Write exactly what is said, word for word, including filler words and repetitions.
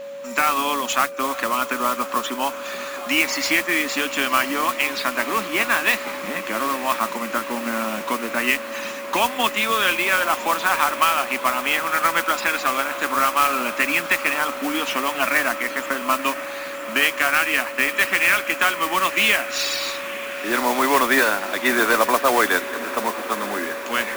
Los actos que van a tener los próximos diecisiete y dieciocho de mayo en Santa Cruz y en Adeje, ¿eh? que ahora lo vamos a comentar con, uh, con detalle, con motivo del Día de las Fuerzas Armadas. Y para mí es un enorme placer saludar en este programa al Teniente General Julio Solón Herrera, que es jefe del mando de Canarias. Teniente General, ¿qué tal? Muy buenos días. Guillermo, muy buenos días. Aquí desde la Plaza Boiler, estamos escuchando muy bien. Pues